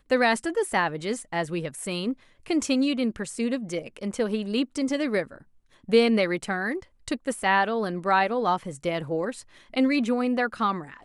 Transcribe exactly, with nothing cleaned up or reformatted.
The rest of the savages, as we have seen, continued in pursuit of Dick until he leaped into the river. Then they returned, took the saddle and bridle off his dead horse, and rejoined their comrade.